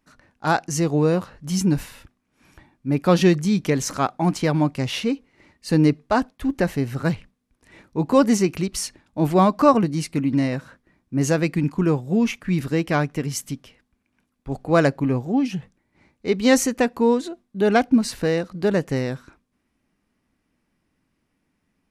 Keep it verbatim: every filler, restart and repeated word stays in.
à zéro heure dix-neuf. Mais quand je dis qu'elle sera entièrement cachée, ce n'est pas tout à fait vrai. Au cours des éclipses, on voit encore le disque lunaire, mais avec une couleur rouge cuivrée caractéristique. Pourquoi la couleur rouge ? Eh bien, c'est à cause de l'atmosphère de la Terre.